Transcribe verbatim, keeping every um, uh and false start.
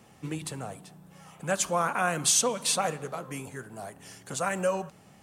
me tonight. And that's why I am so excited about being here tonight, because I know